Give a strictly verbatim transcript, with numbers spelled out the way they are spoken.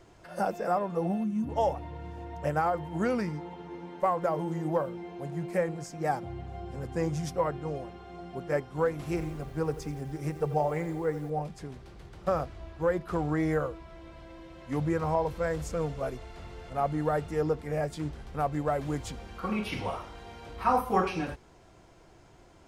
I said, I don't know who you are. And I really found out who you were when you came to Seattle and the things you started doing with that great hitting ability to hit the ball anywhere you want to. Huh, great career. You'll be in the Hall of Fame soon, buddy. And I'll be right there looking at you, and I'll be right with you. Konnichiwa. How fortunate.